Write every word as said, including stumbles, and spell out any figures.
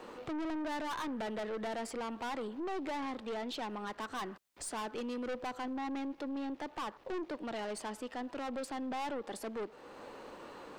Penyelenggaraan Bandar Udara Silampari, Mega Hardiansyah mengatakan, saat ini merupakan momentum yang tepat untuk merealisasikan terobosan baru tersebut.